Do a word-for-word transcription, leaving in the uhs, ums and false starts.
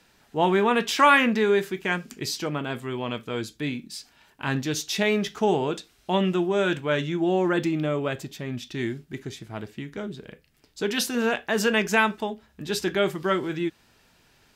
What we want to try and do, if we can, is strum on every one of those beats and just change chord on the word where you already know where to change to because you've had a few goes at it. So just as, a, as an example, and just to go for broke with you,